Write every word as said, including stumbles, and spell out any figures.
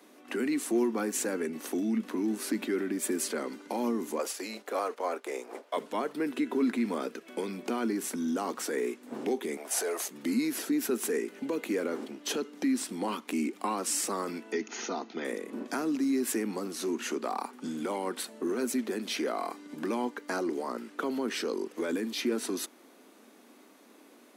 twenty-four by seven foolproof security system और वसी car parking. Apartment की कुल कीमत उनतालीस लाख से, बुकिंग सिर्फ बीस फीसद से, बकिया रकम छत्तीस माह की आसान एक साथ में। एल डी ए से मंजूर शुदा Lord's residencia block L one commercial Valencia.